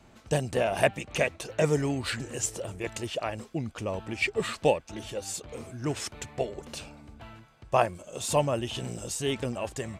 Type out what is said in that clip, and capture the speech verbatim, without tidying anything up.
Denn der Happy Cat Evolution ist wirklich ein unglaublich sportliches Luftboot. Beim sommerlichen Segeln auf dem